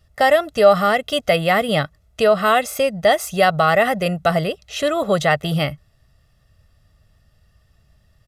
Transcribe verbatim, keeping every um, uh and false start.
करम त्यौहार की तैयारियाँ त्यौहार से दस या बारह दिन पहले शुरू हो जाती हैं।